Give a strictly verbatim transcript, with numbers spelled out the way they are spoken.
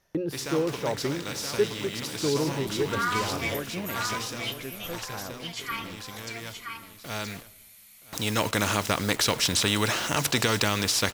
इन store shopping सिर्फ कुछ स्टोरों के लिए दस्तयाब है. You're not going to have that mix option, so you would have to go down this second